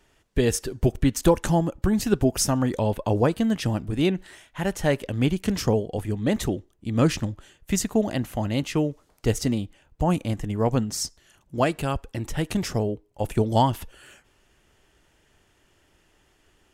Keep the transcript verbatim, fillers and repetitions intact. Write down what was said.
best book bits dot com brings you the book summary of Awaken the Giant Within, How to Take Immediate Control of Your Mental, Emotional, Physical and Financial Destiny by Anthony Robbins. Wake up and take control of your life.